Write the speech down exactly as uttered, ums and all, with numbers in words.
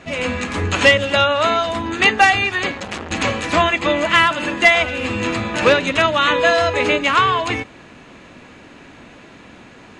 They love me, baby, twenty-four hours a day. Well, you know I love you and you always